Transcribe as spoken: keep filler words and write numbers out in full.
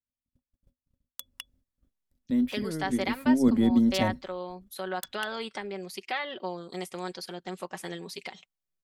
Nem ¿Te gusta hacer ambas, como teatro solo actuado y también musical, o en este momento solo te enfocas en el musical?